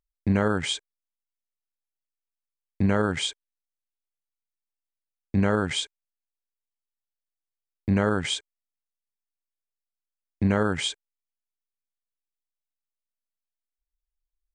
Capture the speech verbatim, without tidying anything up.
nurse, nurse, nurse, nurse, nurse.